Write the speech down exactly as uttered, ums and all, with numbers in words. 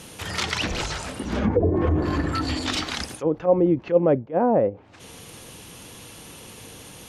Don't tell me you killed my guy.